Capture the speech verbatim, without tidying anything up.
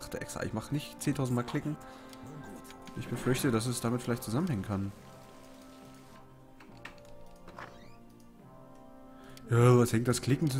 dachte extra, ich mache nicht zehntausend Mal klicken. Ich befürchte, dass es damit vielleicht zusammenhängen kann. Ja, was hängt das Klicken